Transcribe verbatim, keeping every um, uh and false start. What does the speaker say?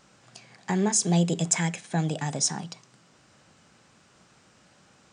I must make the attack from the other side.